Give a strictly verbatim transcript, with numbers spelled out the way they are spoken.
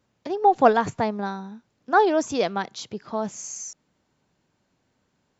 I think more for last time lah now you don't see that much because